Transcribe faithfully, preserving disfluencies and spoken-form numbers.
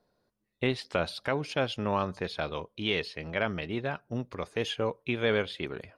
Estas causas no han cesado y es en gran medida un proceso irreversible.